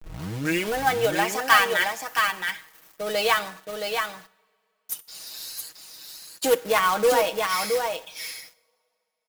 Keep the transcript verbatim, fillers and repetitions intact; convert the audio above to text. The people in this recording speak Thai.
มันวันหยุดราชการนะราชการนะรู้หรือยังรู้หรือยังจุดยาวด้วยยาวด้วย